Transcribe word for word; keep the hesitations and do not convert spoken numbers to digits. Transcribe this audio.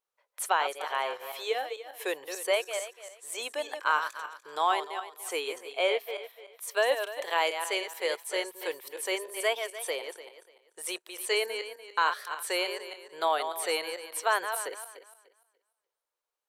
zwei, drei, vier, fünf, sechs, sieben, acht, neun, zehn, elf, zwölf, dreizehn, vierzehn, fünfzehn, sechzehn, siebzehn, achtzehn, neunzehn, zwanzig.